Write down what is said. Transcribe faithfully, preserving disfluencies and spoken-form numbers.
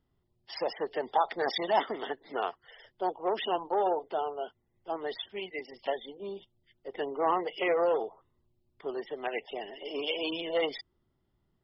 Ça, c'est un parc national maintenant. Donc, Rochambeau, dans le, dans l'esprit des États-Unis, est un grand héros pour les Américains. Et, et il est